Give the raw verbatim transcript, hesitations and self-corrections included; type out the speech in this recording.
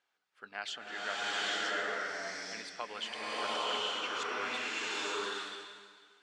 For National Geographic and is published in more than twenty feature stories.